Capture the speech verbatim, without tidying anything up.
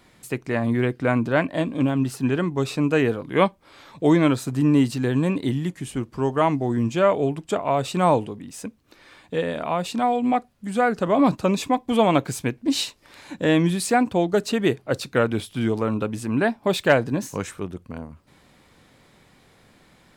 destekleyen, yüreklendiren en önemli isimlerin başında yer alıyor. Oyun arası dinleyicilerinin elli küsür program boyunca oldukça aşina olduğu bir isim. E, aşina olmak güzel tabii ama tanışmak bu zamana kısmetmiş. E, müzisyen Tolga Çebi Açık Radyo stüdyolarında bizimle. Hoş geldiniz. Hoş bulduk, merhaba.